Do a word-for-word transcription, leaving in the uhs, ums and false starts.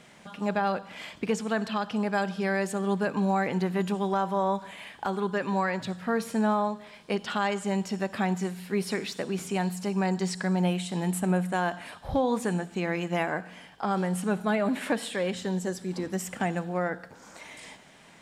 talking about, because what I'm talking about here is a little bit more individual level, a little bit more interpersonal. It ties into the kinds of research that we see on stigma and discrimination and some of the holes in the theory there, um, and some of my own frustrations as we do this kind of work.